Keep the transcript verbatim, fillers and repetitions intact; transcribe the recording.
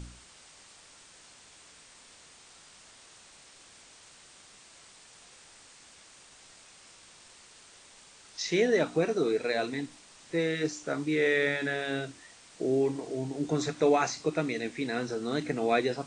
Sí, de acuerdo, y realmente es también eh, un, un- un concepto básico también en finanzas, ¿no? De que no vayas a